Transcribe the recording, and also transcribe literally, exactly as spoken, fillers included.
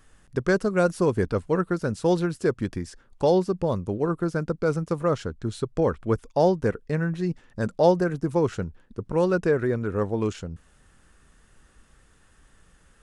The Petrograd Soviet of Workers' and Soldiers' Deputies calls upon the workers and the peasants of Russia to support with all their energy and all their devotion the proletarian revolution.